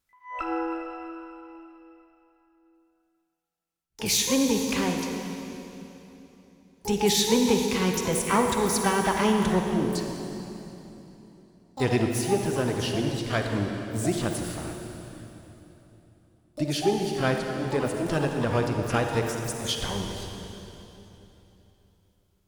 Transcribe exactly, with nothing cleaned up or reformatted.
Geschwindigkeit. Die Geschwindigkeit des Autos war beeindruckend. Er reduzierte seine Geschwindigkeit, um sicher zu fahren. Die Geschwindigkeit, mit der das Internet in der heutigen Zeit wächst, ist erstaunlich.